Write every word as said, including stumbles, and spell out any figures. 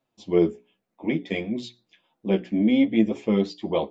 with greetings. Let me be the first to welcome